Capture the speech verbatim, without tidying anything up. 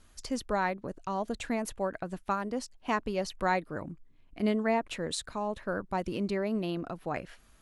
his bride with all the transport of the fondest, happiest bridegroom, and in raptures called her by the endearing name of wife.